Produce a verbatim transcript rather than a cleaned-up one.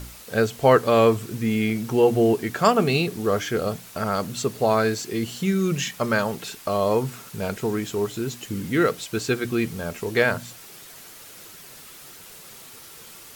As part of the global economy, Russia uh, supplies a huge amount of natural resources to Europe, specifically natural gas.